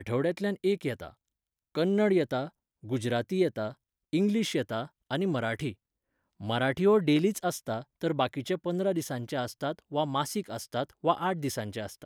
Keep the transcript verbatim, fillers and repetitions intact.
आठवड्यांतल्यान एक येता. कन्नड येता, गुजराती येता, इंग्लीश येता आनी मराठी. मराठी हो डेलीच आसता तर बाकीचे पंदरा दिसांचे आसतात वा मासीक आसतात वा आठ दिसांचे आसतात